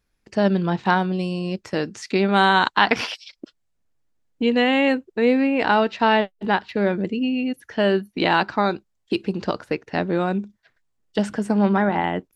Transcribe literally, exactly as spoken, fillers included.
determine my family to scream at. I, you know, maybe I'll try natural remedies because, yeah, I can't keep being toxic to everyone just because I'm on my red.